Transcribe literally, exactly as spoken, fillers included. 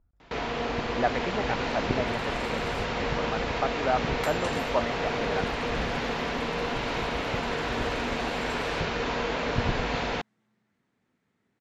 La pequeña cabeza tiene dientes pequeños, en forma de espátula, apuntando mutuamente hacia adelante.